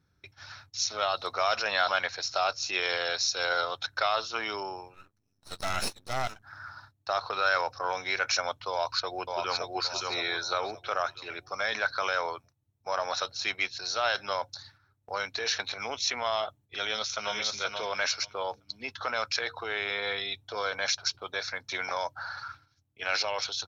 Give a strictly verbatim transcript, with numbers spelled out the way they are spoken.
Sva događanja, manifestacije se otkazuju za današnji dan, tako da evo prolongirat ćemo to ako što bude mogućnosti za utorak ili ponedjeljak, ali evo moramo sad svi biti zajedno u ovim teškim trenucima, jer jednostavno mislim da je to nešto što nitko ne očekuje i to je nešto što definitivno i nažalost što se